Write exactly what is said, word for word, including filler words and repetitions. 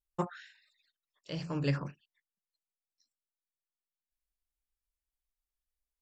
es complejo.